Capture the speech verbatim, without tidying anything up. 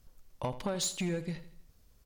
oprørsstyrke,